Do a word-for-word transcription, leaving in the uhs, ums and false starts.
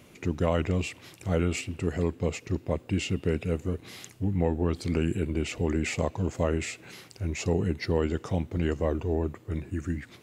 to guide us, guide us and to help us to participate ever more worthily in this holy sacrifice, and so enjoy the company of our Lord when He